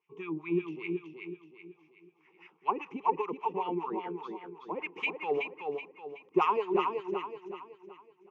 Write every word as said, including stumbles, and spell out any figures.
do we change? Why do people go to palm readers? Why do people dilate